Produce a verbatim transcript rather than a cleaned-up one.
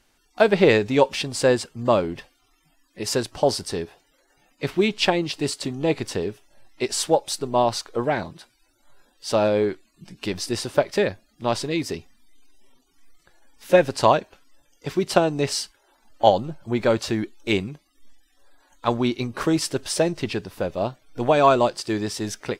Over here the option says mode. It says positive. If we change this to negative, it swaps the mask around. So it gives this effect here. Nice and easy. Feather type. If we turn this on, we go to in, and we increase the percentage of the feather. The way I like to do this is click